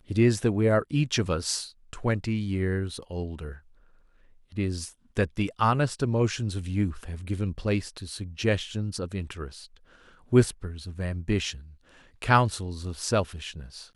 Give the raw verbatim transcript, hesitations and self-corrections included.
It is that we are each of us twenty years older. It is that the honest emotions of youth have given place to suggestions of interest, whispers of ambition, counsels of selfishness.